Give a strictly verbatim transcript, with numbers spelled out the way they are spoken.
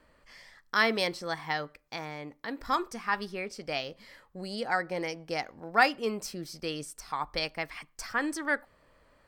I'm Angela Hauk, and I'm pumped to have you here today. We are going to get right into today's topic. I've had tons of requests